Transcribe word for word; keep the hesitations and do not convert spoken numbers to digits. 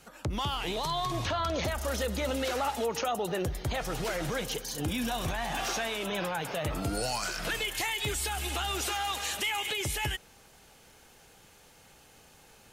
Mine. Long-tongued heifers have given me a lot more trouble than heifers wearing breeches, and you know that. Say amen right there. One. Let me tell you something, bozo. They'll be setting...